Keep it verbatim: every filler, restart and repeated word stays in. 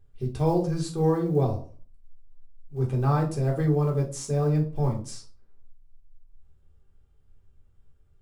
He told his story well, with an eye to every one of its salient points.